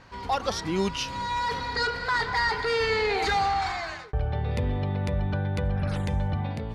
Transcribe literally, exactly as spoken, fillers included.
Argus News.